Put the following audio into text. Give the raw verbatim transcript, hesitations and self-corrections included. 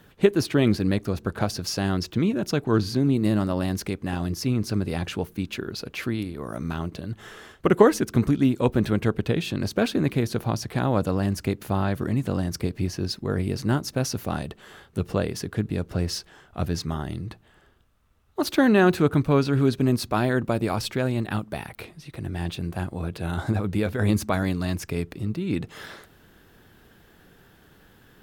hit the strings and make those percussive sounds, to me, that's like we're zooming in on the landscape now and seeing some of the actual features, a tree or a mountain. But of course, it's completely open to interpretation, especially in the case of Hosokawa, the Landscape five, or any of the landscape pieces where he has not specified the place. It could be a place of his mind. Let's turn now to a composer who has been inspired by the Australian outback. As you can imagine, that would uh, that would be a very inspiring landscape indeed.